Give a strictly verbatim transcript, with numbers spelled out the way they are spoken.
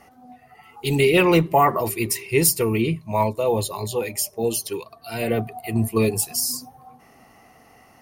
In the early part of its history, Malta was also exposed to Arab influences.